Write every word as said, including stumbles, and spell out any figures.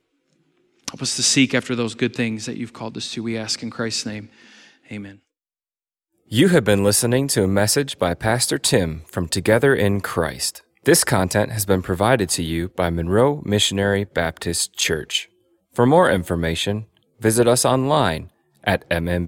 Help us to seek after those good things that you've called us to. We ask in Christ's name, amen. You have been listening to a message by Pastor Tim from Together in Christ. This content has been provided to you by Monroe Missionary Baptist Church. For more information, visit us online at m m